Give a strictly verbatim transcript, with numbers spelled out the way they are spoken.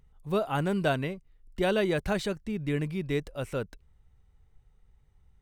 व आनंदाने त्याला यथाशक्ती देणगी देत असत.